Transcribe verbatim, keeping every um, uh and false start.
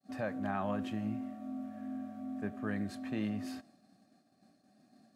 technology that brings peace.